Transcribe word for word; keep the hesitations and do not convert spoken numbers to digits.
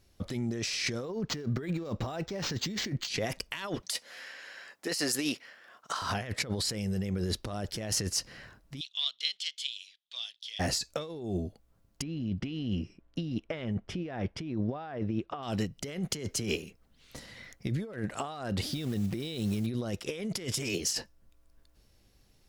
Interrupting this show to bring you a podcast that you should check out. This is the, oh, I have trouble saying the name of this podcast. It's the Audentity Podcast. O D D E N T I T Y, the Audentity. If you're an odd human being and you like entities,